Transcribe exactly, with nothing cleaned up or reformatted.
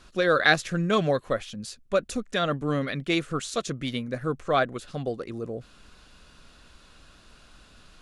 Blair asked her no more questions, but took down a broom and gave her such a beating that her pride was humbled a little.